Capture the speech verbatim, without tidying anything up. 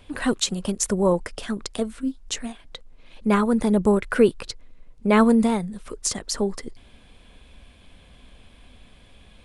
Crouching against the wall could count every tread. Now and then a board creaked. Now and then the footsteps halted.